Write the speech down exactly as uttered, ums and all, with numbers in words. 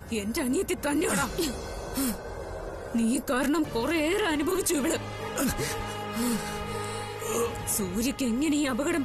എന്റെ അനിയത്തി തന്നെയാണോ? നീ കാരണം കുറേയേറെ അനുഭവിച്ചു ഇവള്. സൂര്യക്ക് എങ്ങനെ ഈ അപകടം